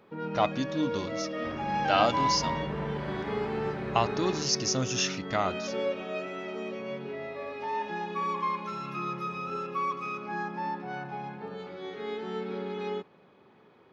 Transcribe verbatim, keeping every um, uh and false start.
Capítulo doze. Da adoção. A todos os que são justificados,